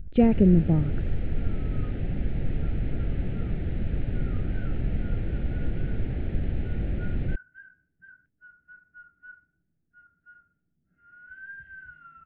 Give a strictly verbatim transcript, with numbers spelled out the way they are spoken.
Jack in the Box.